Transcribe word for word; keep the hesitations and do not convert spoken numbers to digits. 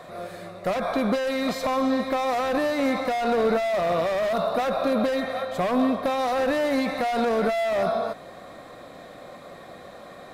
কাটবে শঙ্কার এই কালো রাত, কাটবে শঙ্কার এই কালো রাত।